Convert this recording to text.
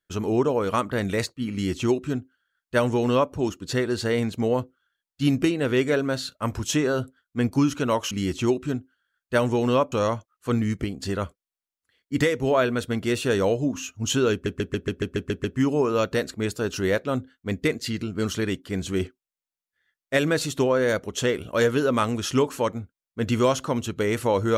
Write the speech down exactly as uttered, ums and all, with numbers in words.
som otteårig ramt af en lastbil i Etiopien. Da hun vågnede op på hospitalet, sagde hendes mor, dine ben er væk, Almas, amputeret, men Gud skal nok i Etiopien. Da hun vågnede op, døre for nye ben til dig. I dag bor Almas Mengesha i Aarhus. Hun sidder i byrådet og er dansk mester i triathlon, men den titel vil hun slet ikke kendes ved. Almas historie er brutal, og jeg ved, at mange vil slukke for den, men de vil også komme tilbage for at høre